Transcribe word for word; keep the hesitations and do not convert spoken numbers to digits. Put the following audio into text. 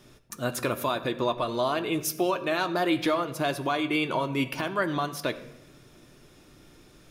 That's going to fire people up online. In sport now, Matty Johns has weighed in on the Cameron Munster